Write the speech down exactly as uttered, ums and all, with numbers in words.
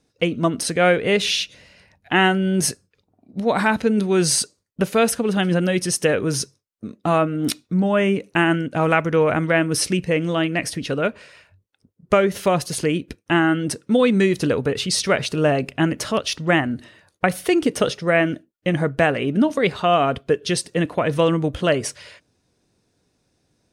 eight months ago-ish. And what happened was the first couple of times I noticed it was um, Moy and our Labrador and Ren was sleeping, lying next to each other, both fast asleep. And Moy moved a little bit. She stretched a leg and it touched Ren. I think it touched Ren in her belly, not very hard, but just in a quite a vulnerable place.